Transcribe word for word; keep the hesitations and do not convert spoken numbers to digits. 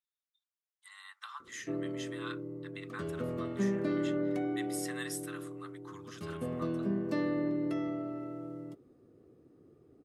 e, daha düşünülmemiş veya benim ben tarafından düşünülmemiş ve bir senarist tarafından, bir kurgucu tarafından da